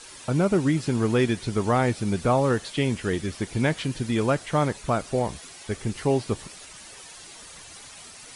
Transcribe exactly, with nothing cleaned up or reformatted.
Another reason related to the rise in the dollar exchange rate is the connection to the electronic platform that controls the